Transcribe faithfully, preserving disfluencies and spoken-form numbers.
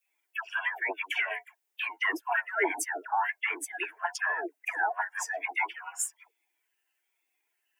有三零零 check. Index population or activity for time. Cover the ridiculous.